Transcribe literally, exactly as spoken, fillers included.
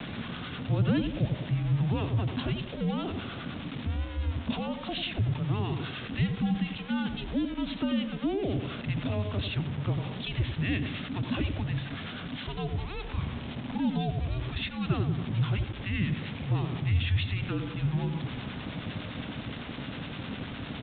和太鼓っていうのは、まあ、太鼓はパーカッションから伝統的な日本のスタイルのパーカッション楽器ですね、まあ、太鼓です。そのグループ黒のグループ集団に入って、まあ、練習していたっていうのは